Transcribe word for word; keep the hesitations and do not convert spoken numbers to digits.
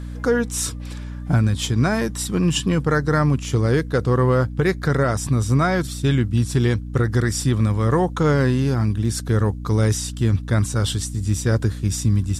кажется. А начинает сегодняшнюю программу человек, которого прекрасно знают все любители прогрессивного рока и английской рок-классики конца шестидесятых и семидесятых